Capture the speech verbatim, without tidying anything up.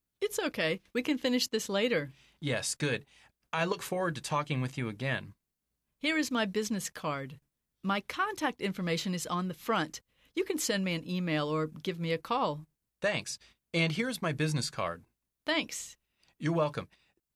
It's okay. We can finish this later. Yes, good. I look forward to talking with you again. Here is my business card. My contact information is on the front. You can send me an email or give me a call. Thanks. And here's my business card. Thanks. You're welcome.